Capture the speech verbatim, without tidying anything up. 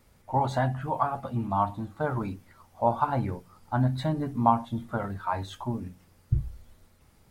Grossack grew up in Martins Ferry, Ohio, and attended Martins Ferry High School.